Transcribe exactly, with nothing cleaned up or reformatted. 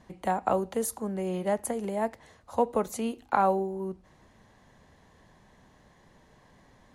eta hauteskunde eratzaileak jo portzi hau...